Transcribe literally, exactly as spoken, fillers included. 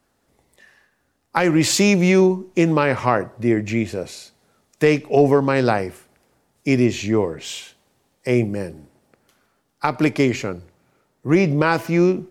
I receive you in my heart, dear Jesus. Take over my life. It is yours. Amen. Application. Read Matthew